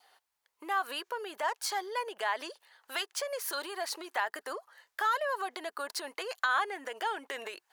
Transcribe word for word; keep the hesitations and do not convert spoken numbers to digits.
నా వీపు మీద చల్లని గాలి, వెచ్చని సూర్యరశ్మి తాకుతూ కాలువ ఒడ్డున కూర్చుంటే ఆనందంగా ఉంటుంది.